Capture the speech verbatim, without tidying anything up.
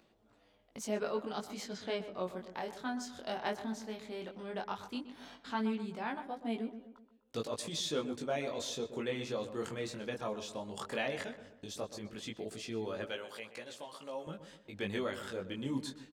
Ze hebben ook een advies geschreven over het uitgaans, uh, uitgaanslegelen onder de achttien. Gaan jullie daar nog wat mee doen? Dat advies uh, moeten wij als uh, college, als burgemeester en wethouders dan nog krijgen. Dus dat in principe officieel uh, hebben wij er nog geen kennis van genomen. Ik ben heel erg uh, benieuwd